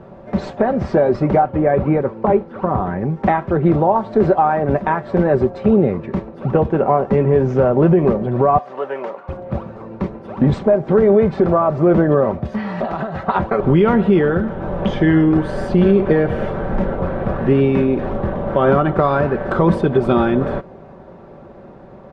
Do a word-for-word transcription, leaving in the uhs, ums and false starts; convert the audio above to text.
Spence says he got the idea to fight crime after he lost his eye in an accident as a teenager. Built it on, in his uh, living room, in Rob's living room. You spent three weeks in Rob's living room. We are here to see if the bionic eye that Kosa designed